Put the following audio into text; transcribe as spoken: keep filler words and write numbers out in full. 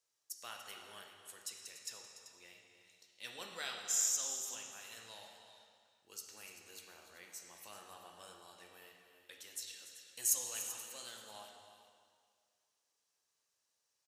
spot they won for tic-tac-toe, okay? And one round was so funny. My in-law was playing this round, right? So my father-in-law, my mother-in-law, they went against each other. And so, like, my father-in-law